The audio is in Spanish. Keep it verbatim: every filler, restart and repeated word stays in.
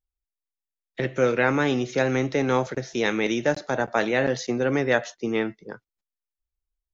El programa inicialmente no ofrecía medidas para paliar el síndrome de abstinencia.